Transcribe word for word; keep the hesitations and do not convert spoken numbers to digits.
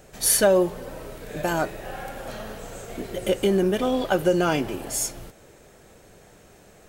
So about in the middle of the nineties,